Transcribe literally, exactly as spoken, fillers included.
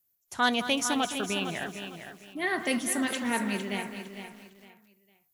Tanya, thanks so much for being here. Yeah, thank you so much for having me today.